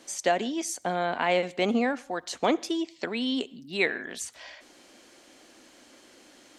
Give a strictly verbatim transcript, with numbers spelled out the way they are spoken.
studies. Uh, I have been here for twenty-three years.